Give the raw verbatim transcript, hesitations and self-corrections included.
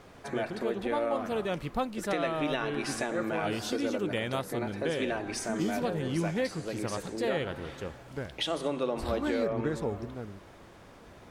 그래가지고 호방건설에 대한 비판 기사를 아예 시리즈로 내놨었는데 인수가 된 이후에 그 기사가 삭제가 되었죠. 네. 사회의 룰에서 어긋나는